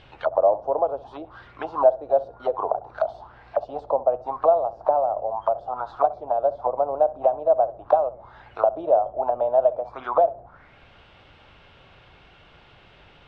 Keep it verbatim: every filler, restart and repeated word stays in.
que però en formes, això sí, més gimnàstiques i acrobàtiques. Així és com, per exemple, l'escala, on persones flexionades formen una piràmide vertical, la pira, una mena de castell obert.